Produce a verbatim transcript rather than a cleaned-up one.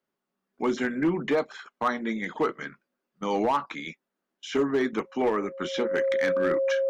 With their new depth-finding equipment, "Milwaukee" surveyed the floor of the Pacific en route.